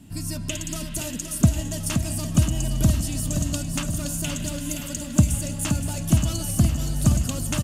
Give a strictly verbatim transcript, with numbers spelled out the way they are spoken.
Cause you're burning my time, spending the checkers, I'm burning the Benjis. When the clock first out, no need for the weeks, they time, I keep all the sleep.